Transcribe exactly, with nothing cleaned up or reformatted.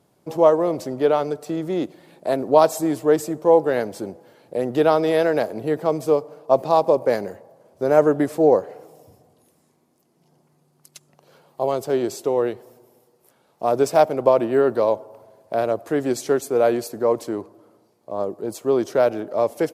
into our rooms and get on the T V and watch these racy programs and, and get on the internet. And here comes a, a pop-up banner than ever before. I want to tell you a story. Uh, this happened about a year ago at a previous church that I used to go to. Uh, it's really tragic. A